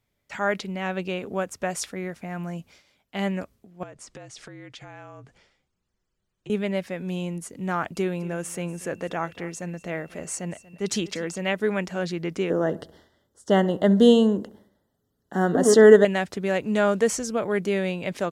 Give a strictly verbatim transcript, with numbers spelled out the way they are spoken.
It's hard to navigate what's best for your family and what's best for your child, even if it means not doing those things that the doctors and the therapists and the teachers and everyone tells you to do, like standing and being um, assertive enough to be like, no, this is what we're doing, and feel